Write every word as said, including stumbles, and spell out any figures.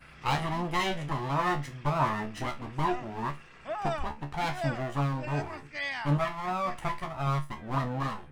I had engaged a large barge at the boat wharf to put the passengers on board, and they were all taken off at one load.